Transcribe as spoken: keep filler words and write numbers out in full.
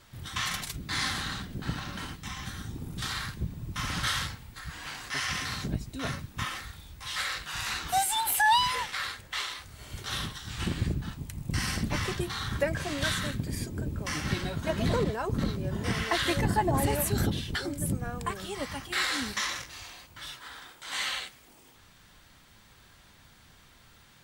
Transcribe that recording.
Let's do it. Dink gemis om te soek ek al. Ek het hom nou geneem. Ek dink ek gaan al net so gepans. Ek hier dit, ek hier dit.